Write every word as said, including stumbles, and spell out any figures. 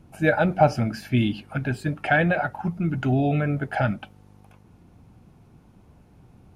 sehr anpassungsfähig, und es sind keine akuten Bedrohungen bekannt.